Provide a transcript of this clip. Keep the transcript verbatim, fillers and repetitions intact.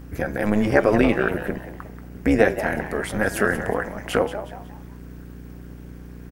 And when you have a leader who can be that kind of person, that's very important. So